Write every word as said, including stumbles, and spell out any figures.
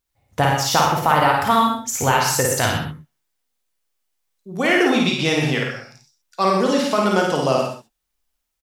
That's shopify.com slash system. Where do we begin here? On a really fundamental level,